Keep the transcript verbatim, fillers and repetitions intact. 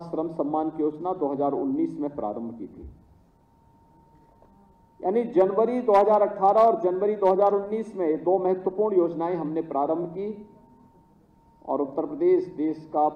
श्रम सम्मान की योजना दो हज़ार उन्नीस में प्रारंभ की थी। यानी जनवरी दो हज़ार अठारह और जनवरी दो हज़ार उन्नीस में दो महत्वपूर्ण योजनाएं हमने प्रारंभ की और उत्तर प्रदेश देश का